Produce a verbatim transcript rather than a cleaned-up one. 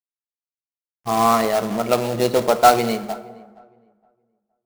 हाँ यार, मतलब मुझे तो पता भी नहीं था।